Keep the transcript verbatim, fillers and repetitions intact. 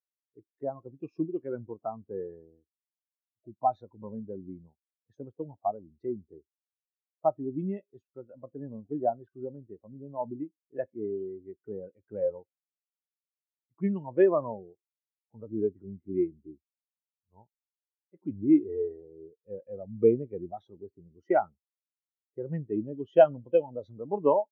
e che hanno capito subito che era importante occuparsi del compravendita del vino, e sarebbe stato un affare vincente. Infatti le vigne appartenevano in quegli anni esclusivamente a famiglie nobili e clero, quindi non avevano contatti diretti con i clienti, no? E quindi eh, era un bene che arrivassero questi negozianti. Chiaramente i negozianti non potevano andare sempre a Bordeaux,